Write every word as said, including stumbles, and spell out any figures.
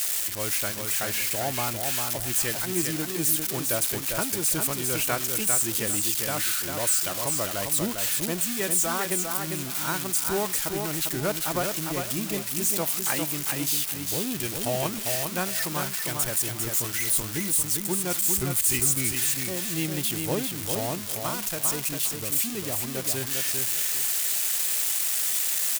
Holstein im Kreis Stormarn offiziell angesiedelt ist. Und das bekannteste von dieser Stadt ist sicherlich das Schloss. Da kommen wir gleich zu. Wenn Sie jetzt sagen, Ahrensburg habe ich noch nicht gehört, aber in der Gegend ist doch eigentlich Woldenhorn, dann schon mal ganz herzlichen Glückwunsch zum mindestens hundertfünfzigsten Nämlich Woldenhorn war tatsächlich über viele Jahrhunderte